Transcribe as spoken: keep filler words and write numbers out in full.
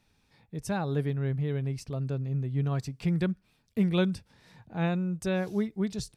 It's our living room here in East London in the United Kingdom, England. And uh, we, we just